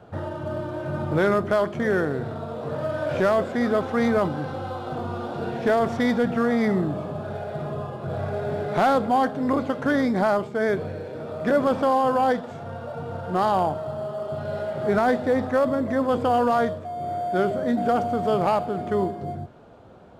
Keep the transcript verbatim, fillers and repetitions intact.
Leonard Peltier shall see the freedom, shall see the dreams. As Martin Luther King have said, give us our rights now. United States government, give us our rights. There's injustice that happens too.